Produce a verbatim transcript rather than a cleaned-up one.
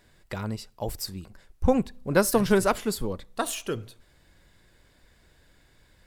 gar nicht aufzuwiegen. Punkt. Und das ist doch ein schönes Abschlusswort. Das stimmt.